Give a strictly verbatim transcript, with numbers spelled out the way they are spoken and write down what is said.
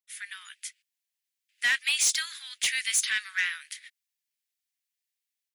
for naught. That may still hold true this time around.